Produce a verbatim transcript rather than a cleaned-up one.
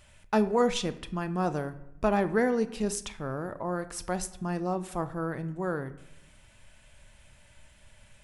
I worshipped my mother, but I rarely kissed her or expressed my love for her in words.